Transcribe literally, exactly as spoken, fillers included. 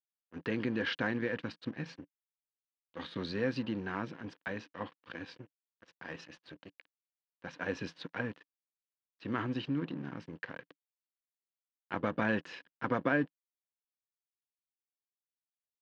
und denken, der Stein wäre etwas zum Essen. Doch so sehr sie die Nase ans Eis auch pressen, das Eis ist zu dick, das Eis ist zu alt. Sie machen sich nur die Nasen kalt. Aber bald, aber bald